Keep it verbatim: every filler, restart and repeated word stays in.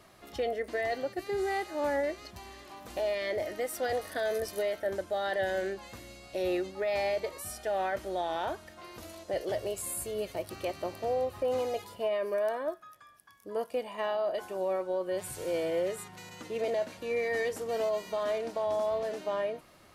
gingerbread. Look at the red heart. And this one comes with, on the bottom, a red star block. But let me see if I could get the whole thing in the camera. Look at how adorable this is. Even up here is a little vine ball and vine.